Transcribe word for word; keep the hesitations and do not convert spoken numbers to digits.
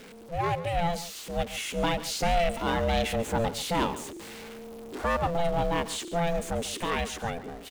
Ideas which might save our nation from itself probably will not spring from skyscrapers.